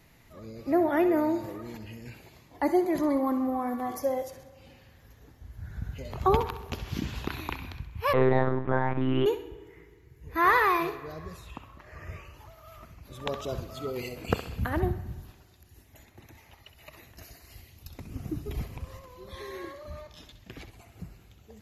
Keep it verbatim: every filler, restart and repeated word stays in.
Oh, no, I know. I think there's only one more and that's it. Yeah. Oh. Hello, buddy. Hi. Grab this. Just watch out, it's very heavy. I know.